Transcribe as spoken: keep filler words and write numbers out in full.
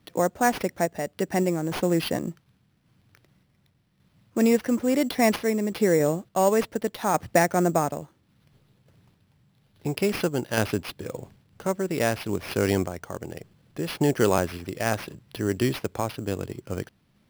or a plastic pipette depending on the solution. When you have completed transferring the material, always put the top back on the bottle. In case of an acid spill, cover the acid with sodium bicarbonate. This neutralizes the acid to reduce the possibility of